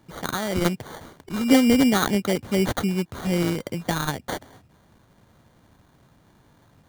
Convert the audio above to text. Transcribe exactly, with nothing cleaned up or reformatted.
sad, and you know, maybe not in a great place to play that